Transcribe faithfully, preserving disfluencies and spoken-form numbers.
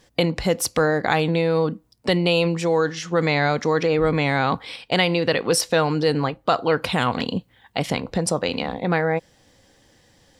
in Pittsburgh, I knew the name George Romero, George A. Romero, and I knew that it was filmed in like Butler County, I think, Pennsylvania. Am I right?